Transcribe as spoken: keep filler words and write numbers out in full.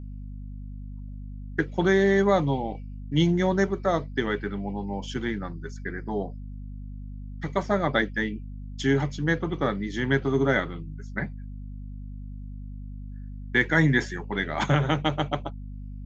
で、これはあの人形ねぶたって言われているものの種類なんですけれど、高さがだいたいじゅうはちメートルからにじゅうメートルぐらいあるんですね。でかいんですよ、これが。